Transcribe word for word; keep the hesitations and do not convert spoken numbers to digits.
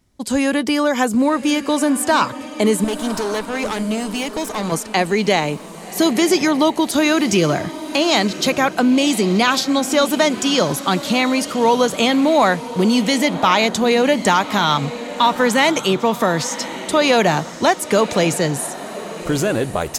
Toyota dealer has more vehicles in stock and is making delivery on new vehicles almost every day. So visit your local Toyota dealer and check out amazing national sales event deals on Camrys, Corollas, and more when you visit buy a toyota dot com. Offers end April first. Toyota, let's go places. Presented by